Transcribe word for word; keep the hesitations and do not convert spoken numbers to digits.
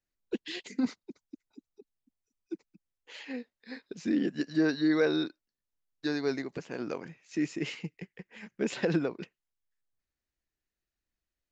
Sí, yo, yo, yo igual, yo igual digo pesar el doble. Sí, sí, pesar el doble.